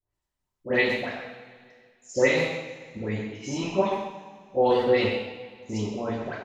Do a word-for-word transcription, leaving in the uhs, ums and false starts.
Resta C, veinticinco, o D, cincuenta.